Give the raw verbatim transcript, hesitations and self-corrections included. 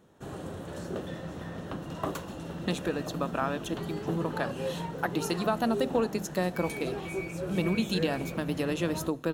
než byly třeba právě před tím půl rokem. A když se díváte na ty politické kroky, minulý týden jsme viděli, že vystoupili